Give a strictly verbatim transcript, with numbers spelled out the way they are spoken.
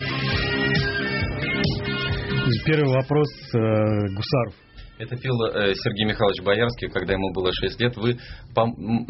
Первый вопрос э, Гусаров. Это пел э, Сергей Михайлович Боярский, когда ему было шесть лет. Вы, по,